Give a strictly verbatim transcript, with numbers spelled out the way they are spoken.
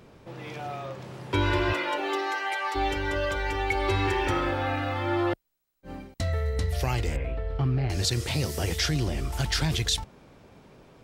Friday, a man is impaled by a tree limb. A tragic